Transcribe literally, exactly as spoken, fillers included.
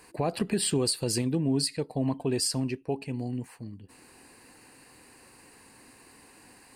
Quatro pessoas fazendo música com uma coleção de Pokémon no fundo.